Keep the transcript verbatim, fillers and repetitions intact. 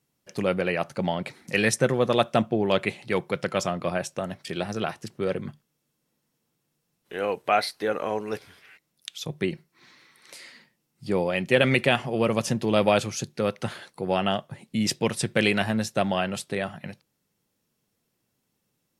tulee vielä jatkamaankin. Ellei sitten ruveta laittamaan puulaakin joukkuetta kasaan kahdestaan, niin sillähän se lähtisi pyörimään. Joo, Bastion only. Sopii. Joo, en tiedä mikä Overwatchin tulevaisuus sitten on, että kovana e-sportsipelinähän ne sitä mainosti ja ei nyt